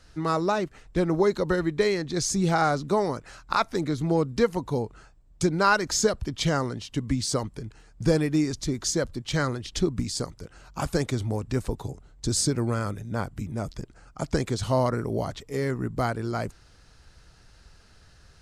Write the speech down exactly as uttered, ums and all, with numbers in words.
in my life than to wake up every day and just see how it's going. I think it's more difficult to not accept the challenge to be something than it is to accept the challenge to be something. I think it's more difficult to sit around and not be nothing. I think it's harder to watch everybody's life